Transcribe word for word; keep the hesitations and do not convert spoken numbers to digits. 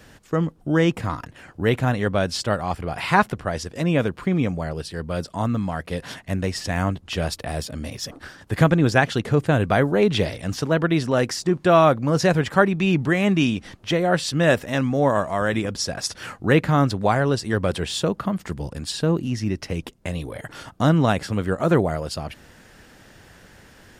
from Raycon. Raycon earbuds start off at about half the price of any other premium wireless earbuds on the market, and they sound just as amazing. The company was actually co-founded by Ray J, and celebrities like Snoop Dogg, Melissa Etheridge, Cardi B, Brandy, J R. Smith, and more are already obsessed. Raycon's wireless earbuds are so comfortable and so easy to take anywhere, unlike some of your other wireless options.